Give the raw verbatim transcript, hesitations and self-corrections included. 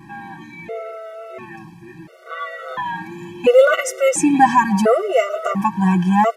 Inilah ekspresi Mbah Harjo yang tampak bahagia